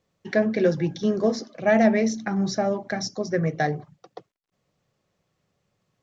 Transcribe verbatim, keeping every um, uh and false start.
indican que los vikingos rara vez han usado cascos de metal.